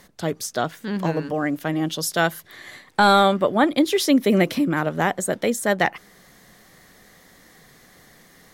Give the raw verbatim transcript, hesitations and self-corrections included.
type stuff, mm-hmm. all the boring financial stuff. Um, but one interesting thing that came out of that is that they said that